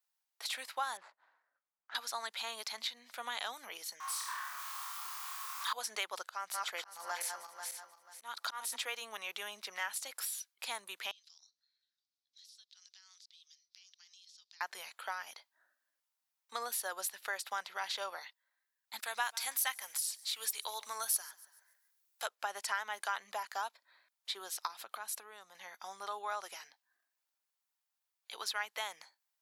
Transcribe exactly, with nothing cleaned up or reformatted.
The truth was, I was only paying attention for my own reasons. I wasn't able to concentrate on the lesson. Not concentrating when you're doing gymnastics can be painful. I slipped on the balance beam and banged my knee so badly I cried. Melissa was the first one to rush over, and for about ten seconds, she was the old Melissa. But by the time I'd gotten back up, she was off across the room in her own little world again. It was right then